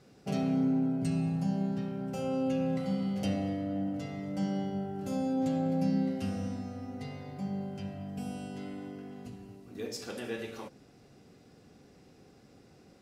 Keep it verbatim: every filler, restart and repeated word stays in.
Und jetzt können wir die